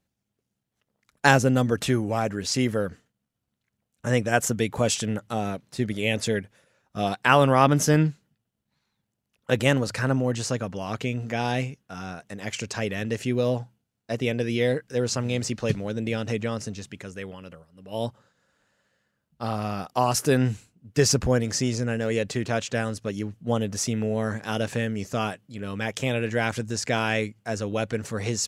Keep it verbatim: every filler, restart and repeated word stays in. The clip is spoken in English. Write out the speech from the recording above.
as a number two wide receiver? I think that's the big question uh, to be answered. Uh, Allen Robinson, again, was kind of more just like a blocking guy, uh, an extra tight end, if you will, at the end of the year. There were some games he played more than Deontay Johnson just because they wanted to run the ball. Uh, Austin, disappointing season. I know he had two touchdowns, but you wanted to see more out of him. You thought, you know, Matt Canada drafted this guy as a weapon for his